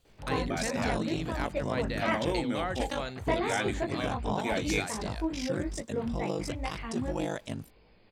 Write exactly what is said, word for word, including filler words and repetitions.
I intend to leave after my death a large fund for the resolution of all these ideas. Shirts and polos, activewear, and